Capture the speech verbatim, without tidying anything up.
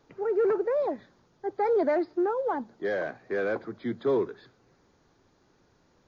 Why, you look there. I tell you, there's no one. Yeah, yeah, that's what you told us.